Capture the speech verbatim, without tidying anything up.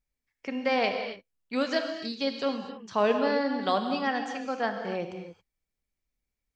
근데 요즘 이게 좀 젊은 러닝하는 친구들한테